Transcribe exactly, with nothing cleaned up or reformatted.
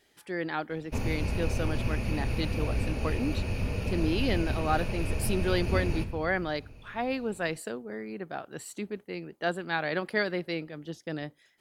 After an outdoors experience, feel so much more connected to what's important to me, and a lot of things that seemed really important before, I'm like, why was I so worried about this stupid thing that doesn't matter? I don't care what they think. I'm just gonna